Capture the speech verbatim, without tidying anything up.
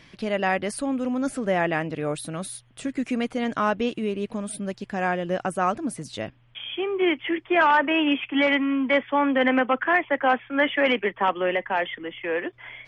Müzakerelerde son durumu nasıl değerlendiriyorsunuz? Türk hükümetinin A B üyeliği konusundaki kararlılığı azaldı mı sizce? Şimdi Türkiye-A B ilişkilerinde son döneme bakarsak aslında şöyle bir tabloyla karşılaşıyoruz.